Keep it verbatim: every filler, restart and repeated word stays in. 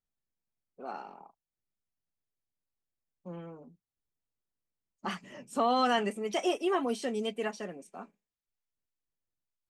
うわー、うん。あ、そうなんですね。じゃあ、え、今も一緒に寝てらっしゃるんですか？